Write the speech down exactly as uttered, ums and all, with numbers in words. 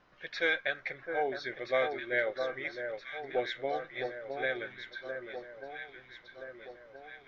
Bitter and composer Vladimir Leo Smith was born in Leland.